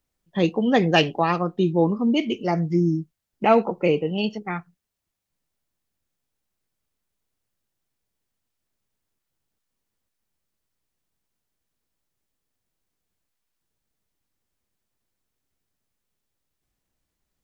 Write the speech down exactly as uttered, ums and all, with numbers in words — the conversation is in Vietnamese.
Thấy cũng rảnh rảnh quá, còn tí vốn không biết định làm gì. Đâu, cậu kể tớ nghe xem nào.